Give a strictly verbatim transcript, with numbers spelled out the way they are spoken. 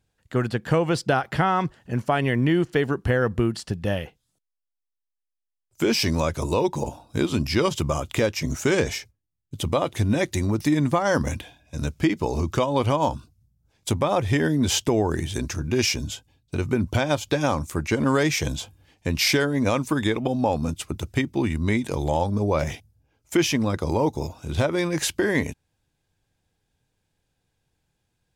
Go to tecovas dot com and find your new favorite pair of boots today. Fishing like a local isn't just about catching fish. It's about connecting with the environment and the people who call it home. It's about hearing the stories and traditions that have been passed down for generations and sharing unforgettable moments with the people you meet along the way. Fishing like a local is having an experience.